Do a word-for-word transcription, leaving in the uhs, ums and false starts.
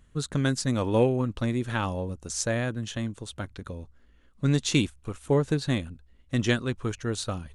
was commencing a low and plaintive howl at the sad and shameful spectacle, when the chief put forth his hand and gently pushed her aside.